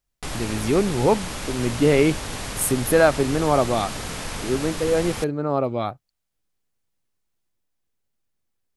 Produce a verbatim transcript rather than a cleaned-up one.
ديفيزيون وهوب تقوم مديها ايه، سلسله فيلمين ورا بعض، يبقى انت دلوقتي فيلمين ورا بعض.